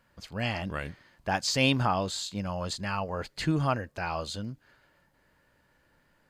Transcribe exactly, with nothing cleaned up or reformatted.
with rent. Right. That same house, you know, is now worth two hundred thousand dollars.